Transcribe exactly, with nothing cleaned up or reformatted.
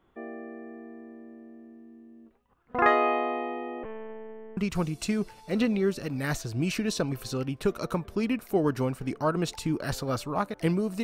twenty twenty-two, engineers at NASA's Michoud Assembly Facility took a completed forward join for the Artemis two S L S rocket and moved it